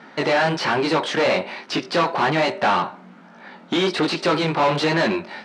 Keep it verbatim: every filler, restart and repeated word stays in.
대한 장기 적출에 직접 관여했다. 이 조직적인 범죄는